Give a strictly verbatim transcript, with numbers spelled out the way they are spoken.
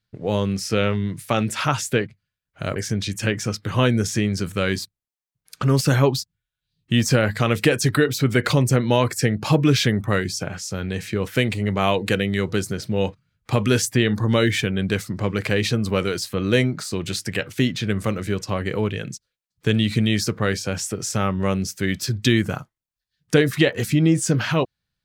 on some fantastic uh, and she takes us behind the scenes of those, and also helps you to kind of get to grips with the content marketing publishing process. And if you're thinking about getting your business more publicity and promotion in different publications, whether it's for links or just to get featured in front of your target audience, then you can use the process that Sam runs through to do that. Don't forget, if you need some help